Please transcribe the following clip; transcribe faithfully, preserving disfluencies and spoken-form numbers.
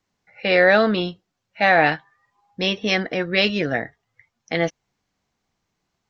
Hiromi Hara made him a regular and a